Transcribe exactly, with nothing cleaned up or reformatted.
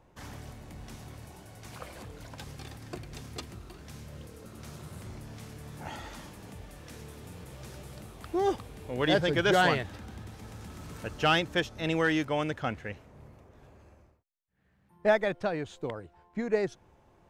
Well, what do you think of this one? A giant fish anywhere you go in the country. Yeah, I got to tell you a story. A few days